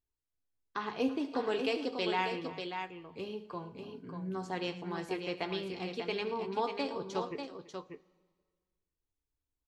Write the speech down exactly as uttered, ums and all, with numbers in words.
Ah, este es como el que hay que pelarlo. Es con, no sabría cómo decirte. También aquí tenemos mote o choclo.